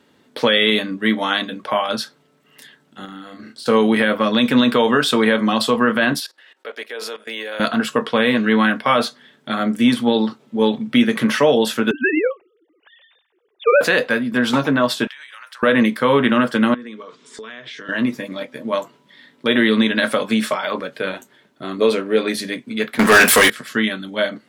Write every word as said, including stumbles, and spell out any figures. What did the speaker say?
play and rewind and pause. Um, so we have uh, link and link over, so we have mouse over events, but because of the uh, underscore play and rewind and pause, um, these will will be the controls for this video. So that's it. That, there's nothing else to do. You don't have to write any code. You don't have to know anything about Flash or anything like that. Well, later you'll need an F L V file, but uh, um, those are real easy to get converted for you for free on the web.